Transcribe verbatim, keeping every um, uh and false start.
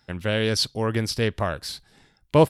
and various Oregon state parks. Both